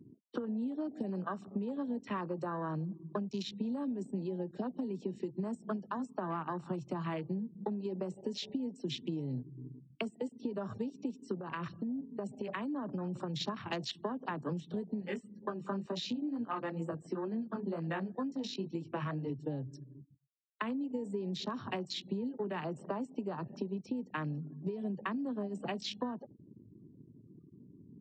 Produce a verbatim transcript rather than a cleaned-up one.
Turniere können oft mehrere Tage dauern, und die Spieler müssen ihre körperliche Fitness und Ausdauer aufrechterhalten, um ihr bestes Spiel zu spielen. Es ist jedoch wichtig zu beachten, dass die Einordnung von Schach als Sportart umstritten ist und von verschiedenen Organisationen und Ländern unterschiedlich behandelt wird. Einige sehen Schach als Spiel oder als geistige Aktivität an, während andere es als Sport